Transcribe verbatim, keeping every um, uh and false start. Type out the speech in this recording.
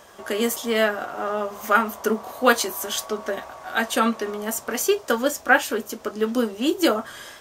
Если вам вдруг хочется что-то о чем-то меня спросить, то вы спрашивайте под любым видео.